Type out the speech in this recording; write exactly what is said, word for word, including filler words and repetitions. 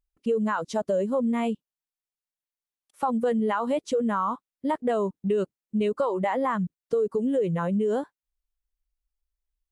kiêu ngạo cho tới hôm nay. Phong Vân lão hết chỗ nó, lắc đầu, được, nếu cậu đã làm, tôi cũng lười nói nữa.